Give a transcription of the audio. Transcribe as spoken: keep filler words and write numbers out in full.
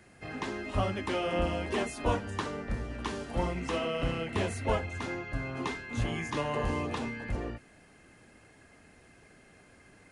Hanukkah, guess what? Kwanzaa, guess what? Cheese log.